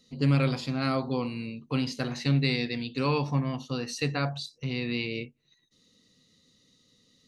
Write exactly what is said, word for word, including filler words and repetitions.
un tema relacionado con, con instalación de, de micrófonos o de setups, eh, de,